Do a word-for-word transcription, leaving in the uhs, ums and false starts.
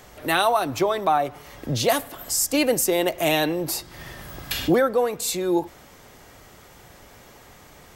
Now I'm joined by Jeff Stevenson, and we're going to